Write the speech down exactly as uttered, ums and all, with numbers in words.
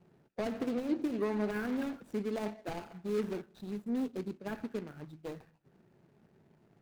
O altrimenti l'uomo ragno si diletta di esorcismi e di pratiche magiche.